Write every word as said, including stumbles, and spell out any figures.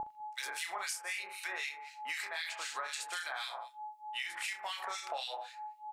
Because if you want to save big, you can actually register now, use coupon code Paul,